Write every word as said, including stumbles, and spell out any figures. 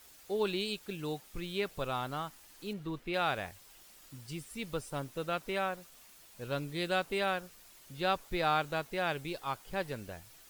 होली इक लोकप्रिय पराना हिंदू तेहार ऐ जिस्सी बसंत दा तेहार, रंगें दा तेहार जां प्यार दा तेहार बी आखेआ जंदा ऐ।